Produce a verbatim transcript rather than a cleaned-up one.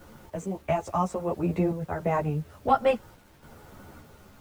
That's also what we do with our bagging. What makes